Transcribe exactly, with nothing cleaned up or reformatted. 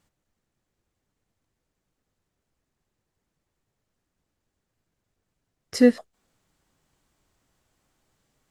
Tüh.